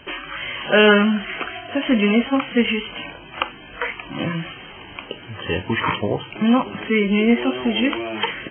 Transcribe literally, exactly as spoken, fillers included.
Euh, ça c'est du naissance, c'est juste. C'est la couche qui se rose? Non, c'est du naissance, c'est juste.